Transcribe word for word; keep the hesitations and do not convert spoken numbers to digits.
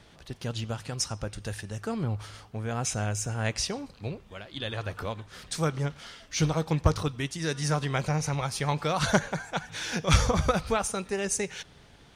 Peut-être qu'R J Barker ne sera pas tout à fait d'accord, mais on, on verra sa, sa réaction. Bon, voilà, il a l'air d'accord, donc tout va bien. Je ne raconte pas trop de bêtises à dix heures du matin, ça me rassure encore. On va pouvoir s'intéresser